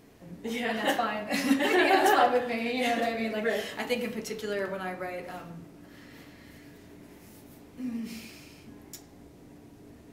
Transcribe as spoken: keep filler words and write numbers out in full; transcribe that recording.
Yeah, and that's fine. Yeah, that's fine with me. You know what I mean? Like, right. I think in particular when I write, um,